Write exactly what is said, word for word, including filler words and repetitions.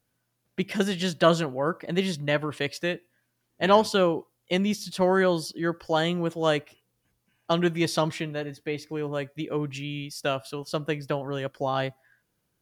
because it just doesn't work, and they just never fixed it. And yeah. also, in these tutorials, you're playing with, like, under the assumption that it's basically, like, the O G stuff, so some things don't really apply.